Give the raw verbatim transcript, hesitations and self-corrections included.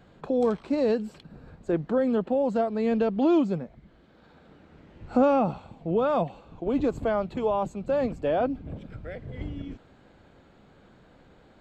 poor kids, they bring their poles out and they end up losing it. Oh, well, we just found two awesome things, Dad. That's crazy.